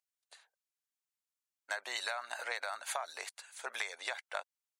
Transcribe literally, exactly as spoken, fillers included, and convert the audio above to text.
När bilan redan fallit förblev hjärtat